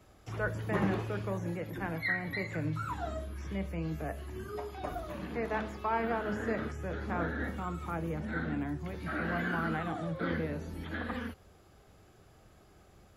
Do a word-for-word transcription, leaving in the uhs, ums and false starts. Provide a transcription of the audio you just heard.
Start spinning in circles and getting kind of frantic and sniffing, but okay, that's five out of six that have gone potty after dinner. Waiting for one more, and I don't know who it is.